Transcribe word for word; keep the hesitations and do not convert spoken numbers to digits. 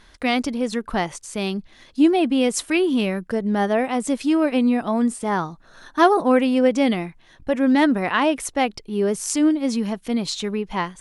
granted his request, saying, "You may be as free here, good mother, as if you were in your own cell. I will order you a dinner, but remember I expect you as soon as you have finished your repast."